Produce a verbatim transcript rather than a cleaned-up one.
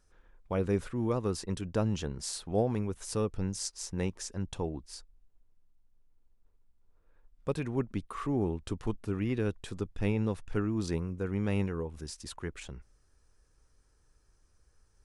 while they threw others into dungeons swarming with serpents, snakes, and toads. But it would be cruel to put the reader to the pain of perusing the remainder of this description.